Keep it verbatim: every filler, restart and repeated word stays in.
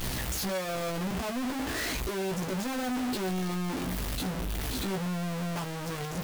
swoją pomógł i z dobrzełem i, i, i mam nadzieję,